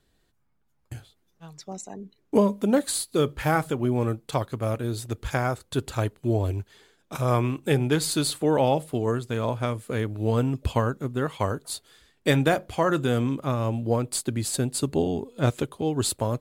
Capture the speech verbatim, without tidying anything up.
Yes. That's well said. Well, the next uh, path that we want to talk about is the path to type one. Um, and this is for all fours. They all have a one part of their hearts. And that part of them um, wants to be sensible, ethical, responsible.